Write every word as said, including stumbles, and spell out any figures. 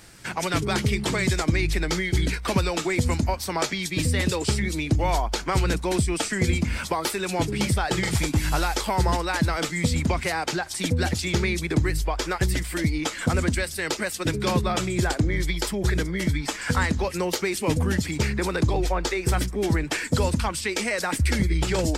And when I'm back in Quaid and I'm making a movie, come a long way from ops on my B B saying they'll shoot me. Raw, man wanna go yours truly, but I'm still in one piece like Luffy. I like calm, I don't like nothing bougie. Bucket out, black tea, black G, maybe the Ritz, but nothing too fruity. I never dress to impress, but them girls like me like movies, talking the movies. I ain't got no space for a groupie. They wanna go on dates, that's boring. Girls come straight here, that's coolie. Yo,